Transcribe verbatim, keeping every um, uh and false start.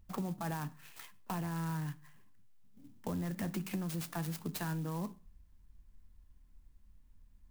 como para, para ponerte a ti que nos estás escuchando